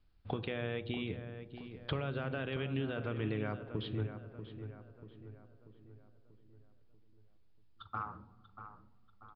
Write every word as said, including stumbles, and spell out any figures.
आपको क्या है कि थोड़ा ज़्यादा रेवेन्यू ज़्यादा मिलेगा आपको उसमें। हाँ।